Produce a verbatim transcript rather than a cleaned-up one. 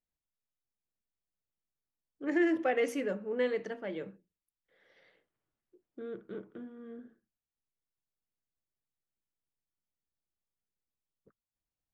Parecido, una letra falló. Mm, mm, mm.